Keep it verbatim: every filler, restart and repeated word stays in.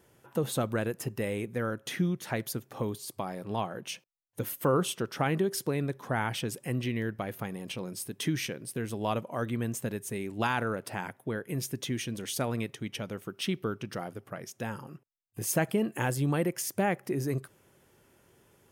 The subreddit today, there are two types of posts by and large. The first are trying to explain the crash as engineered by financial institutions. There's a lot of arguments that it's a ladder attack where institutions are selling it to each other for cheaper to drive the price down. The second, as you might expect, is inc-